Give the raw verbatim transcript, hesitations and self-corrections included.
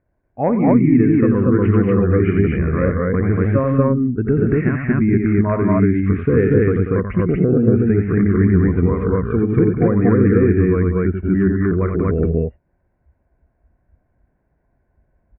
all you need is some original reservation demand, right? Like there's some, it doesn't have to be a commodity per se. It's like people holding those things for any reason whatsoever. So with Bitcoin, the early days was like this weird collectible